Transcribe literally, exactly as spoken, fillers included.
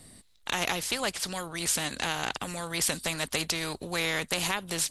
I, I feel like it's more recent, uh, a more recent thing that they do where they have this